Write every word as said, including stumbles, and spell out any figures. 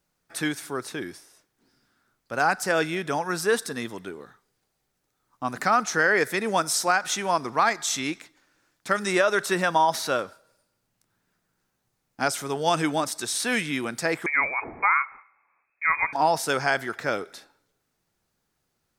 tooth for a tooth. But I tell you, don't resist an evildoer. On the contrary, if anyone slaps you on the right cheek, turn the other to him also. As for the one who wants to sue you and take also have your coat.